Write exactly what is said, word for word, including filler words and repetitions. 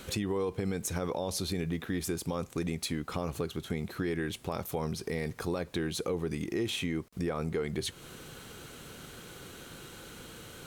T-Royal payments have also seen a decrease this month, leading to conflicts between creators, platforms, and collectors over the issue. The ongoing disagreement